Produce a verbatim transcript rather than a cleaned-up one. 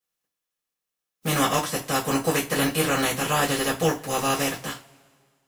Minua oksettaa, kun kuvittelen irronneita raajoja ja pulppuavaa verta.